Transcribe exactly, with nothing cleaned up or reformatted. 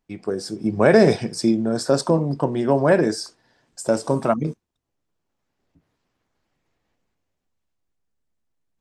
y pues, y muere. Si no estás con, conmigo, mueres. Estás contra mí.